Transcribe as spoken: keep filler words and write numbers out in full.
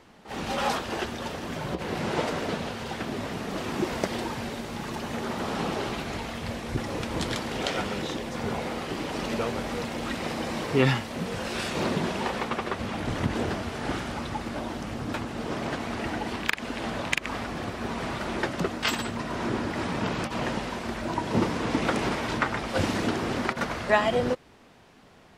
Yeah. Right in the